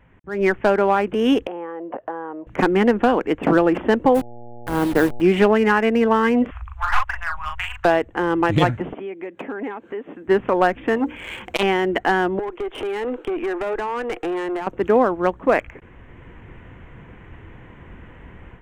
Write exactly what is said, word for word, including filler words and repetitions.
bring your photo I D and um, come in and vote. It's really simple. Um, there's usually not any lines. We're hoping there will be, but um, I'd yeah. like to see a good turnout this this election, and um, we'll get you in, get your vote on, and out the door real quick.